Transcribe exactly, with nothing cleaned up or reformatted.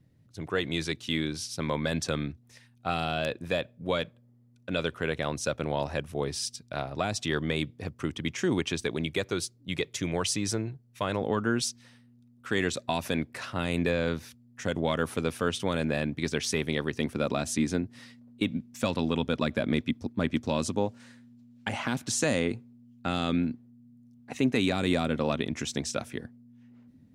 some great music cues, some momentum, uh, that what another critic, Alan Sepinwall, had voiced uh, last year may have proved to be true, which is that when you get those, you get two more season final orders, creators often kind of tread water for the first one, and then because they're saving everything for that last season, it felt a little bit like that might be, might be plausible. I have to say, um, I think they yada yada'd a lot of interesting stuff here.